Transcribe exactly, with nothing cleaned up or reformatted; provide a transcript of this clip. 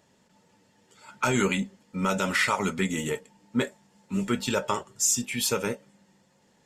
Ahurie, madame Charles bégayait: — Mais, mon petit Lapin, si tu savais...